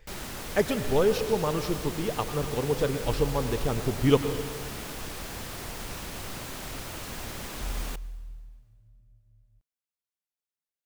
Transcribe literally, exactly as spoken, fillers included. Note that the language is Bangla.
একজন বয়স্ক মানুষের প্রতি আপনার কর্মচারীর অসম্মান দেখে আমি খুব বিরক্ত।